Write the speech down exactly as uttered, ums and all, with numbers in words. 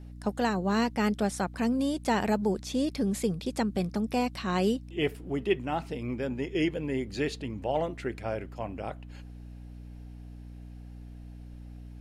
เขากล่าวว่าการตรวจสอบครั้งนี้จะระบุชี้ถึงสิ่งที่จำเป็นต้องแก้ไข If we did nothing, then the, even the existing voluntary code of conduct